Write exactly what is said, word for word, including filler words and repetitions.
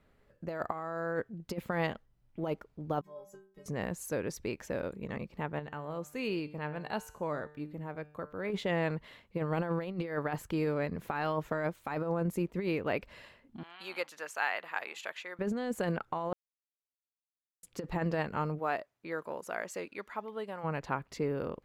there are different like levels of business, so to speak. So, you know, you can have an L L C, you can have an S corp, you can have a corporation, you can run a reindeer rescue and file for a five oh one c three. Like, you get to decide how you structure your business, and all dependent on what your goals are. So you're probably going to want to talk to